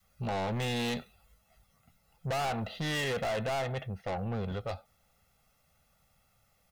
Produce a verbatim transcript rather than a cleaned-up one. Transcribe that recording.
หมอมีบ้านที่รายได้ไม่ถึงสองหมื่นหรือเปล่า